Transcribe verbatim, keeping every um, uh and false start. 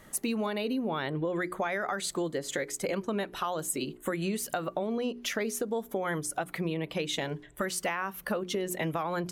S B one eighty-one will require our school districts to implement policy for use of only traceable forms of communication for staff, coaches, and volunteers